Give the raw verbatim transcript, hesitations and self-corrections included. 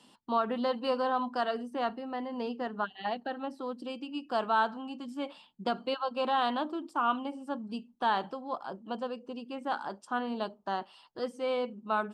Modular भी अगर हम करा, जैसे अभी मैंने नहीं करवाया है पर मैं सोच रही थी कि करवा दूंगी, तो जैसे डब्बे वगैरह है ना, तो सामने से सब दिखता है, तो वो अ- मतलब एक तरीके से अच्छा नहीं लगता है। तो इससे